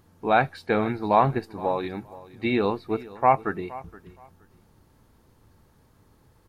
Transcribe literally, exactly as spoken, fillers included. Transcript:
Blackstone's longest volume deals with property.